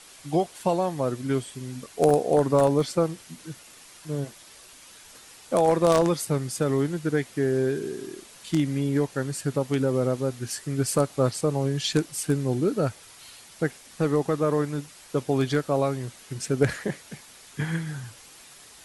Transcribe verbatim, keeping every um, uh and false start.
G O G falan var biliyorsun. O orada alırsan evet. Ya orada alırsan misal oyunu direkt e, kimi yok hani setup'ıyla beraber diskinde saklarsan oyun şe- senin oluyor da. Bak, tabii o kadar oyunu depolayacak alan yok kimsede.